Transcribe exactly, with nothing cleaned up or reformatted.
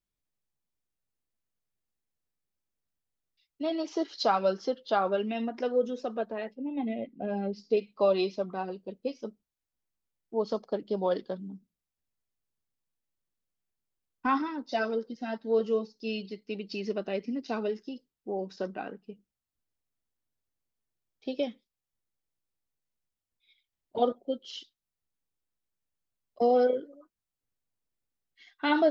नहीं नहीं, सिर्फ चावल, सिर्फ चावल में मतलब वो जो सब बताया था ना मैंने, स्टिक और ये सब डाल करके सब, वो सब करके बॉईल करना। हाँ हाँ, चावल के साथ वो जो उसकी जितनी भी चीजें बताई थी ना चावल की, वो सब डाल के। ठीक है। और कुछ? और हाँ,